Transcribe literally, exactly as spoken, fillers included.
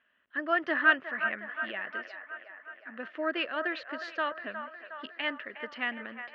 I'm going to hunt for him, he added. Before the others could stop him, he entered the tenement.